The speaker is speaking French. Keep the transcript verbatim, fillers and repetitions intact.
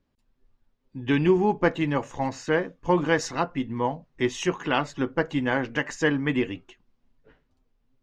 De nouveaux patineurs français progressent rapidement et surclassent le patinage d'Axel Médéric.